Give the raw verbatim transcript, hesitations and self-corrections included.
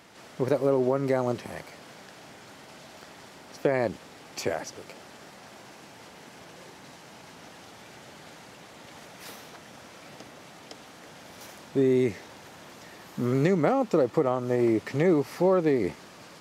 with that little one gallon tank. It's fantastic. The new mount that I put on the canoe for the